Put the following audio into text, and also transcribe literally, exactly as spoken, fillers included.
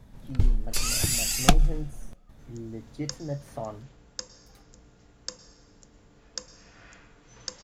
McMahon's legitimate son.